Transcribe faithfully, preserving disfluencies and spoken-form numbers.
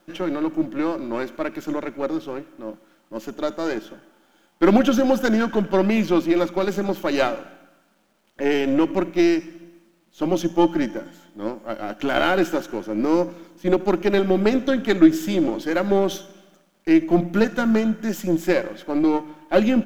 hecho y no lo cumplió, no es para que se lo recuerdes hoy, no, no se trata de eso. Pero muchos hemos tenido compromisos y en los cuales hemos fallado. Eh, no porque somos hipócritas, ¿no? A, a aclarar estas cosas, no, sino porque en el momento en que lo hicimos éramos eh, completamente sinceros. Cuando alguien